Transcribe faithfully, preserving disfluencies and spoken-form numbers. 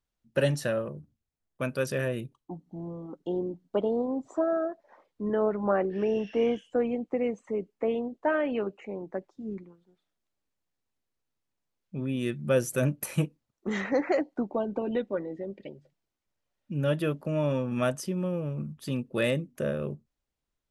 Prensa, o ¿cuánto haces ahí? Ujú. En prensa, normalmente estoy entre setenta y ochenta kilos. Uy, es bastante. ¿Tú cuánto le pones en prensa? No, yo como máximo cincuenta o